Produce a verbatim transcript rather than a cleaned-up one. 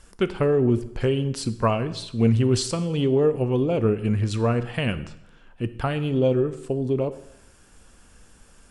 Looked at her with pained surprise when he was suddenly aware of a letter in his right hand, a tiny letter folded up